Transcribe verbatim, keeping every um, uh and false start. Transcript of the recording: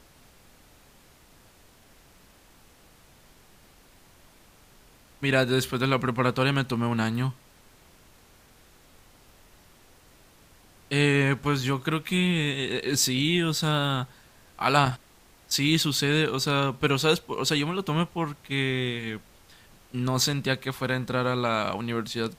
Mira, después de la preparatoria me tomé un año. Eh, pues yo creo que eh, sí, o sea, ala, sí sucede, o sea, pero sabes, o sea, yo me lo tomé porque no sentía que fuera a entrar a la universidad